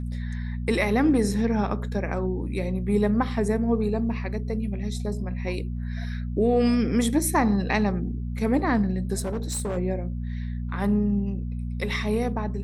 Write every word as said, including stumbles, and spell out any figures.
الإعلام بيظهرها أكتر، أو يعني بيلمحها زي ما هو بيلمح حاجات تانية ملهاش لازمة الحقيقة. ومش بس عن الألم، كمان عن الانتصارات الصغيرة، عن الحياة بعد